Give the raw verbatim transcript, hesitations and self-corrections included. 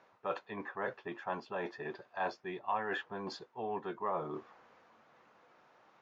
but incorrectly translated as the Irishman's Alder Grove.